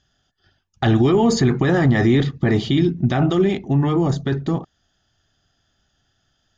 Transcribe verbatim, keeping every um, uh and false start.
Al huevo se le puede añadir perejil dándole un nuevo aspecto.